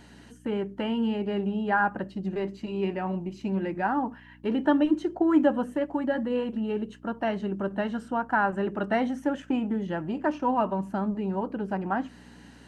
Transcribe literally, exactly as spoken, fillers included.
você tem ele ali, ah, para te divertir, ele é um bichinho legal, ele também te cuida, você cuida dele, ele te protege, ele protege a sua casa, ele protege seus filhos. Já vi cachorro avançando em outros animais